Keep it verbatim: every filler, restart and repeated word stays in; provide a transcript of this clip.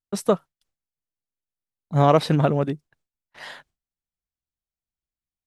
يا اسطى انا ما اعرفش المعلومه دي.